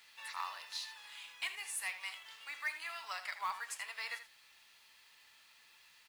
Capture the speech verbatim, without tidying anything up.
College. In this segment, we bring you a look at Wofford's innovative